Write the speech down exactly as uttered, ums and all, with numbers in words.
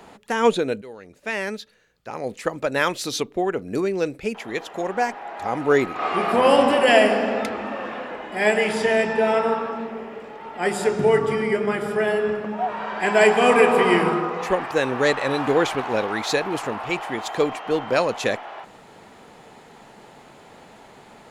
Thousand adoring fans, Donald Trump announced the support of New England Patriots quarterback Tom Brady. He called today and he said, Donald, I support you, you're my friend, and I voted for you. Trump then read an endorsement letter he said was from Patriots coach Bill Belichick.